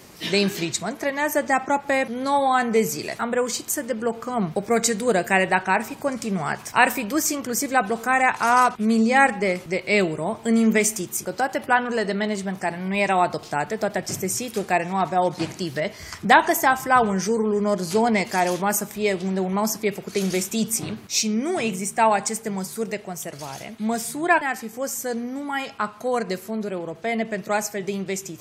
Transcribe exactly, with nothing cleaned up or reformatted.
de infringement trenează de aproape nouă ani de zile. Am reușit să deblocăm o procedură care, dacă ar fi continuat, ar fi dus inclusiv la blocarea a miliarde de euro în investiții. Că toate planurile de management care nu erau adoptate, toate aceste situri care nu aveau obiective, dacă se aflau în jurul unor zone care urma să fie, unde urmau să fie făcute investiții și nu existau aceste măsuri de conservare, măsura ar fi fost să nu mai acorde fonduri europene pentru astfel de investiții.